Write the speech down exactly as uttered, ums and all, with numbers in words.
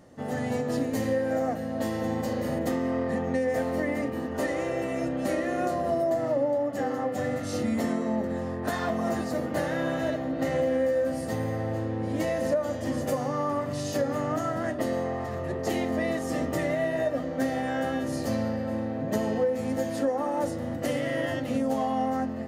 Trust anyone.